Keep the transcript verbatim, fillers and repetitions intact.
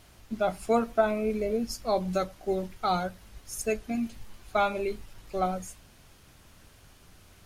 The four primary levels of the court are: segment, family, class.